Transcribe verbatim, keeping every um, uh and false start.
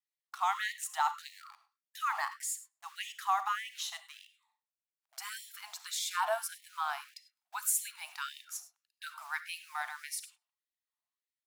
CarMax dot com. CarMax, the way car buying should be. Delve into the shadows of the mind with Sleeping Dogs, a gripping murder mystery.